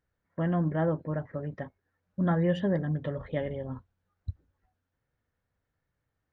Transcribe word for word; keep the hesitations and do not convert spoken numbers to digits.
Fue nombrado por Afrodita, una diosa de la mitología griega.